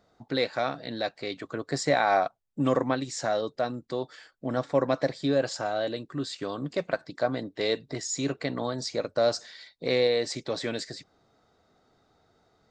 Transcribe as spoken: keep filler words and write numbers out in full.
compleja en la que yo creo que se ha normalizado tanto una forma tergiversada de la inclusión que prácticamente decir que no en ciertas eh, situaciones que sí